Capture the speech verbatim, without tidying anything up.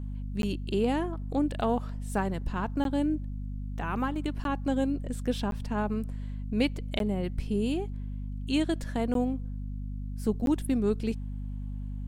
wie er und auch seine Partnerin, damalige Partnerin, es geschafft haben, mit N L P ihre Trennung so gut wie möglich